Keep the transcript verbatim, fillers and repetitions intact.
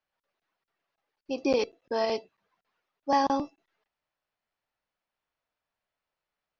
He did, but — well.